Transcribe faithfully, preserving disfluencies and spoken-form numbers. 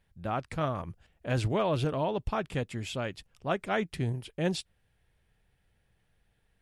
dot com, as well as at all the podcatcher sites like iTunes and